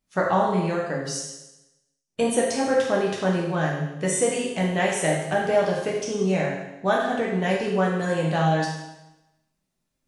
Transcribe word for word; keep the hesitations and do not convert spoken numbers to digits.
for all New Yorkers. In September twenty twenty-one, the city and NYSEG unveiled a fifteen-year, one hundred ninety-one million dollars